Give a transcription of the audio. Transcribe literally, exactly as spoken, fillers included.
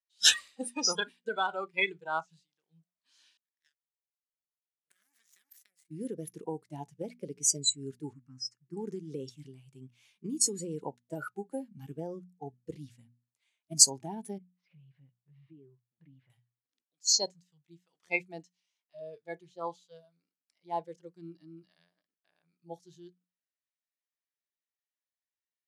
Dus er, er waren ook hele brave zielen. Censuur werd er ook daadwerkelijke censuur toegepast door de legerleiding. Niet zozeer op dagboeken, maar wel op brieven. En soldaten schreven veel brieven. Ontzettend veel brieven. Op een gegeven moment uh, werd er zelfs, uh, ja, werd er ook een, een uh, uh, mochten ze